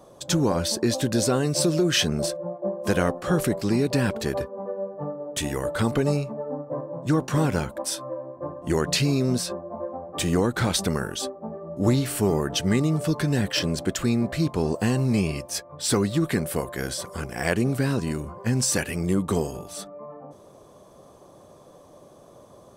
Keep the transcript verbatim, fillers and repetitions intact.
to us is to design solutions that are perfectly adapted to your company, your products, your teams, to your customers. We forge meaningful connections between people and needs so you can focus on adding value and setting new goals.